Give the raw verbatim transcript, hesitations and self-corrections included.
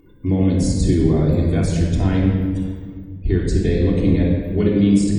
moments to uh, invest your time here today looking at what it means to